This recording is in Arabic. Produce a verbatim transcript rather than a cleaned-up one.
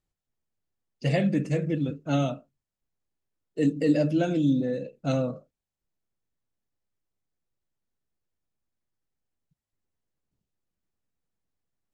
تحب تحب ال... اه ال... الافلام ال... اه